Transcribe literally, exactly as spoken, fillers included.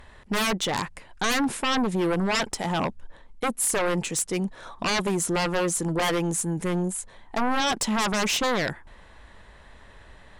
Now, Jack, I'm fond of you and want to help. It's so interesting, all these lovers and weddings and things, and we ought to have our share."